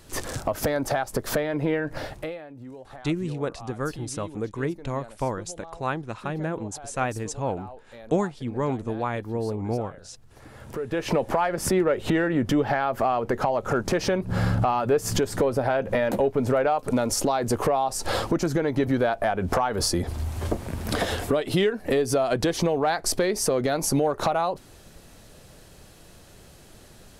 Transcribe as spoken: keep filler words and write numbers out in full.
A fantastic fan here, and you will have Daily he went to divert himself in the great dark forest that climbed the high mountains beside his home, or he roamed the wide rolling moors. For additional privacy, right here you do have uh, what they call a curtition. Uh, this just goes ahead and opens right up and then slides across, which is going to give you that added privacy. Right here is uh, additional rack space, so again, some more cutout.